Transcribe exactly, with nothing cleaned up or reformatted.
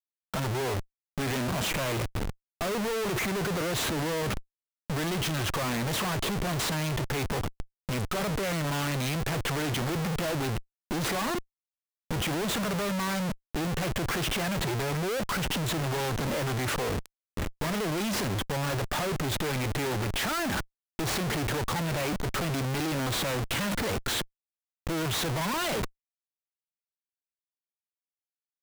and war within Australia. Overall, if you look at the rest of the world, religion is growing. That's why I keep on saying to people, you've got to bear in mind the impact of religion. We've been dealt with Islam, but you've also got to bear in mind the impact of Christianity. There are more Christians in the world than ever before. One of the reasons why the Pope is doing a deal with China is simply to accommodate the twenty million or so Catholics who have survived